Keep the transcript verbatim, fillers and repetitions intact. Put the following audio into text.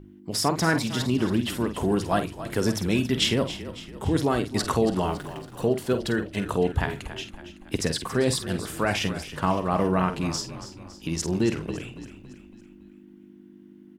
Well, sometimes you just need to reach for a Coors Light because it's made to chill. Coors Light is cold lagered, cold filtered, and cold packaged. It's as crisp and refreshing as the Colorado Rockies. It is literally